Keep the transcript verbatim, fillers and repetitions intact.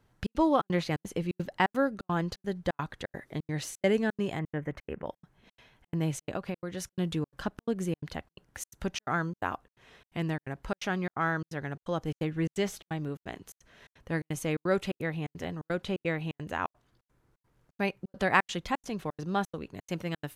People will understand this. If you've ever gone to the doctor and you're sitting on the end of the table and they say, okay, we're just going to do a couple exam techniques. Put your arms out. And they're going to push on your arms. They're going to pull up. They say, resist my movements. They're going to say, rotate your hands in, rotate your hands out. Right? What they're actually testing for is muscle weakness. Same thing on the